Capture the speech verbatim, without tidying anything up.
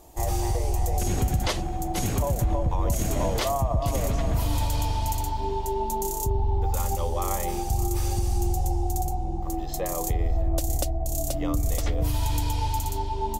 Out here, young nigga,